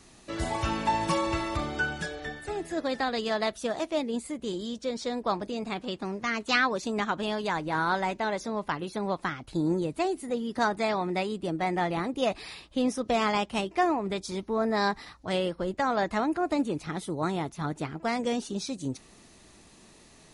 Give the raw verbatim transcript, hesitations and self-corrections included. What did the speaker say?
再次回到了由 Live Show F M 零四点一正声广播电台，陪同大家，我是你的好朋友瑶瑶，来到了生活法律生活法庭，也再一次的预告在我们的一点半到两点hin苏贝亚来开杠。我们的直播呢，我也回到了台湾高等检察署王雅乔检察官跟刑事警察